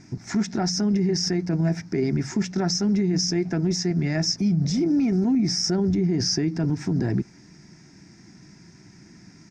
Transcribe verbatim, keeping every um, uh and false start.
frustração de receita no F P M, frustração de receita no I C M S e diminuição de receita no Fundeb.